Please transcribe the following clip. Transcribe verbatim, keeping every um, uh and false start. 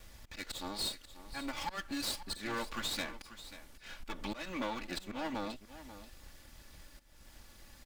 pixels, and the hardness zero percent. The blend mode is normal,